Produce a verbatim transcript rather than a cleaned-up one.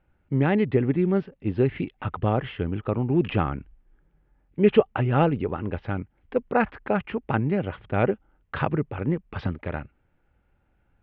میانہِ ڈلیوری منٛز اضٲفی اخبار شٲمل کرُن روٗد جان۔ مےٚ چُھ عیال یوان گژھان تہٕ پرٛٮ۪تھ کانٛہہ چُھ پننہِ رفتارٕ خبرٕ پرٕنہِ پسند کران۔